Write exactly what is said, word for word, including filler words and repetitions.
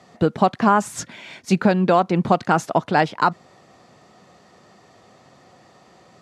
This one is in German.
Podcasts. Sie können dort den Podcast auch gleich ab